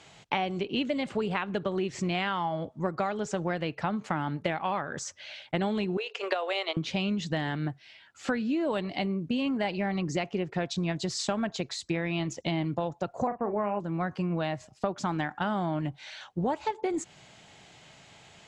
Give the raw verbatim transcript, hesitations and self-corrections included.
And even if we have the beliefs now, regardless of where they come from, they're ours. And only we can go in and change them. For you, and, and being that you're an executive coach and you have just so much experience in both the corporate world and working with folks on their own, what have been